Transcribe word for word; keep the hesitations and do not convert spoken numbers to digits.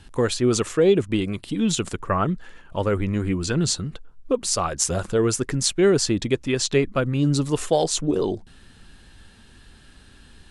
Of course, he was afraid of being accused of the crime, although he knew he was innocent. But besides that, there was the conspiracy to get the estate by means of the false will.